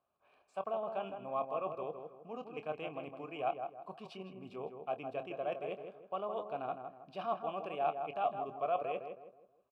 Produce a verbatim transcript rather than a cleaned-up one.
ᱥᱟᱯᱲᱟᱣ ᱟᱠᱟᱱ ᱱᱚᱣᱟ ᱯᱚᱨᱚᱵᱽ ᱫᱚ ᱢᱩᱲᱩᱫ ᱞᱮᱠᱟᱛᱮ ᱢᱚᱱᱤᱯᱩᱨ ᱨᱮᱭᱟᱜ ᱠᱩᱠᱤᱪᱤᱱ ᱢᱤᱡᱳ ᱟᱹᱫᱤᱢ ᱡᱟᱹᱛᱤ ᱫᱟᱨᱟᱭᱛᱮ ᱯᱟᱞᱟᱣᱚᱜ ᱠᱟᱱᱟ, ᱡᱟᱦᱟᱸ ᱯᱚᱱᱚᱛ ᱨᱮᱭᱟᱜ ᱮᱴᱟᱜ ᱢᱩᱲᱩᱫ ᱯᱚᱨᱚᱵᱽ ᱨᱮ